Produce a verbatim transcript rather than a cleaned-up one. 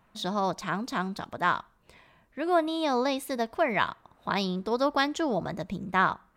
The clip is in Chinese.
时候常常找不到。如果你有类似的困扰，欢迎多多关注我们的频道。